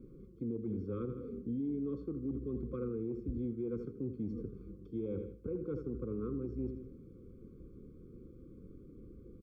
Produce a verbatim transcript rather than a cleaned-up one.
que mobilizaram, e nosso orgulho quanto paranaense de ver essa conquista, que é para a educação do Paraná, mas em